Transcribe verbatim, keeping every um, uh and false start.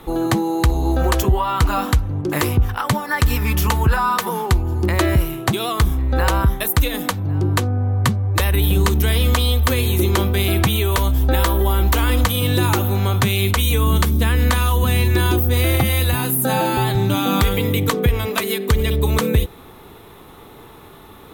Ooh, Mutuanga, hey, I wanna give you true love, oh, hey, yo, nah, let's get. Daddy, you drive me crazy, my baby, oh. Now I'm drunk in love with my baby, oh. Tana when I feel asando, baby, ndiko penga ngaye kunya kumunde.